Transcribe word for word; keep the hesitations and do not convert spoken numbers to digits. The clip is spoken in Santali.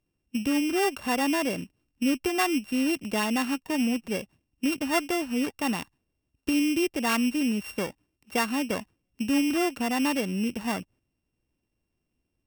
ᱰᱩᱢᱨᱟᱣ ᱜᱷᱟᱨᱟᱱᱟ ᱨᱮᱱ ᱧᱩᱛᱩᱢᱟᱱ ᱡᱤᱣᱤᱫ ᱜᱟᱭᱱᱟᱦᱟ ᱠᱚ ᱢᱩᱫᱽᱨᱮ ᱢᱤᱫ ᱦᱚᱲ ᱫᱚᱭ ᱦᱩᱭᱩᱜ ᱠᱟᱱᱟ ᱯᱚᱱᱰᱤᱛ ᱨᱟᱢᱡᱤ ᱢᱤᱥᱨᱚ, ᱡᱟᱦᱟᱸᱭ ᱫᱚ ᱰᱩᱢᱨᱟᱣ ᱜᱷᱟᱨᱟᱱᱟ ᱨᱮᱱ ᱢᱤᱫ ᱦᱚᱲ